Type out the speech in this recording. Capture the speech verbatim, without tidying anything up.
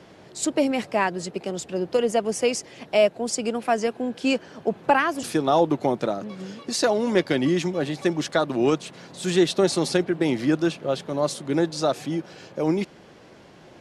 Supermercados e pequenos produtores, é vocês é, conseguiram fazer com que o prazo final do contrato. Uhum. Isso é um mecanismo, a gente tem buscado outros, sugestões são sempre bem-vindas, eu acho que o nosso grande desafio é unir